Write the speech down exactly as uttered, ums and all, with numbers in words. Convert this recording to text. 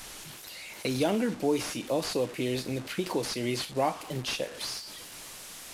A younger Boise also appears in the prequel series Rock and Chips.